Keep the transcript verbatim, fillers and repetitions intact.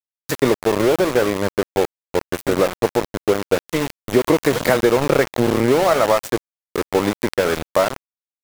que lo corrió del gabinete porque se lanzó por su cuenta. Sí. Yo creo que Calderón recurrió a la base política del P A N